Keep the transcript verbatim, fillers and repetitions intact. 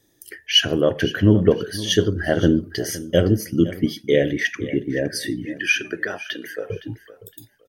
Charlotte Knobloch ist Schirmherrin des Ernst-Ludwig-Ehrlich-Studienwerks für jüdische Begabtenförderung.